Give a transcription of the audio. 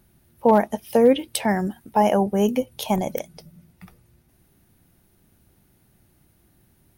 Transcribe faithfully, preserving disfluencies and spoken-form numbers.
for a third term by a Whig candidate.